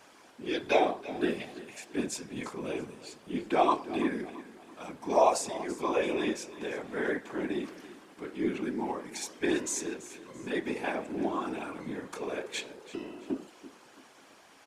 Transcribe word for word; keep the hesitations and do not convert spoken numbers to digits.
You don't need expensive ukuleles. You don't need a glossy ukuleles. They're very pretty, but usually more expensive. Maybe have one out of your collection.